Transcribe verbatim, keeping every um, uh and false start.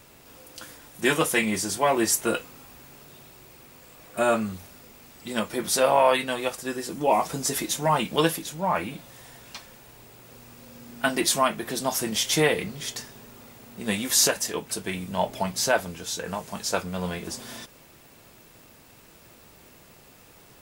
The other thing is as well is that um, you know, people say, oh, you know, you have to do this. What happens if it's right? Well, if it's right, and it's right because nothing's changed, you know, you've set it up to be zero point seven, just say zero point seven millimeters.